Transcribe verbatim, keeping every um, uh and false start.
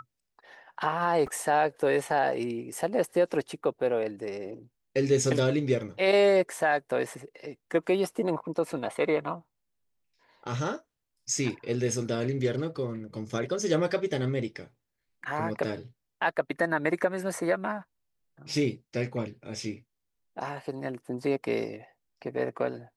Ah, exacto, esa. Y sale este otro chico, pero el de... El de El... Soldado del Invierno. Exacto, ese, eh, creo que ellos tienen juntos una serie, ¿no? Ajá. Sí, el de Soldado del Invierno con, con Falcon se llama Capitán América, Ah, como Cap- tal. ah, Capitán América mismo se llama. Ah, Sí, tal cual, así. ah, genial, tendría que, que ver cuál.